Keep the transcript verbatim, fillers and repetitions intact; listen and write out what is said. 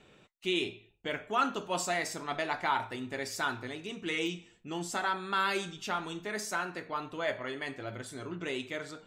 che per quanto possa essere una bella carta interessante nel gameplay, non sarà mai, diciamo, interessante quanto è probabilmente la versione Rule Breakers,